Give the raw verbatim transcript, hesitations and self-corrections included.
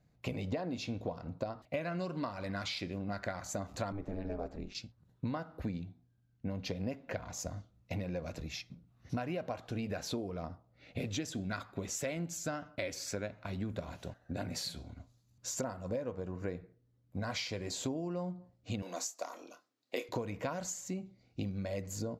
che negli anni cinquanta era normale nascere in una casa tramite le levatrici, ma qui non c'è né casa e né levatrici. Maria partorì da sola e Gesù nacque senza essere aiutato da nessuno. Strano, vero, per un re? Nascere solo in una stalla e coricarsi in mezzo